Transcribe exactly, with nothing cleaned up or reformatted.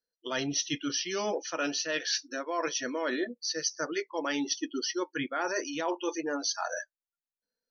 La Institució Francesc de Borja Moll s'establí com a institució privada i autofinançada.